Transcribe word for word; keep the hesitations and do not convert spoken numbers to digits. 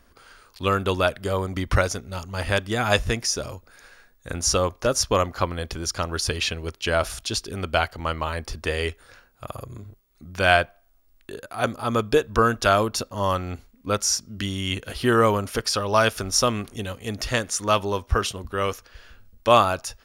learn to let go and be present, not in my head? Yeah, I think so. And so that's what I'm coming into this conversation with Jeff, just in the back of my mind today, um, that I'm I'm a bit burnt out on let's be a hero and fix our life and some, you know, intense level of personal growth. But